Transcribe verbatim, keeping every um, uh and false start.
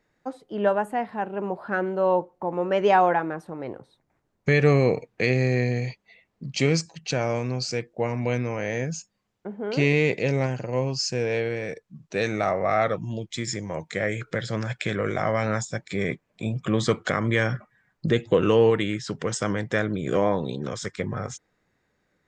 y lo vas a dejar remojando como media hora más o menos. Pero eh, yo he escuchado, no sé cuán bueno es, Ujú. que el arroz se debe de lavar muchísimo, que hay personas que lo lavan hasta que incluso cambia de color y supuestamente almidón y no sé qué más.